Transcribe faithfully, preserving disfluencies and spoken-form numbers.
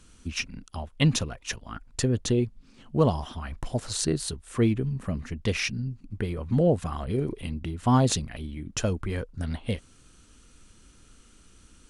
of intellectual activity. Will our hypothesis of freedom from tradition be of more value in devising a utopia than his?